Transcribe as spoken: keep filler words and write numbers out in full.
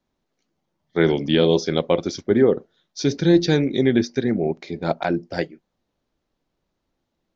Redondeadas en la parte superior, se estrechan en el extremo que da al tallo.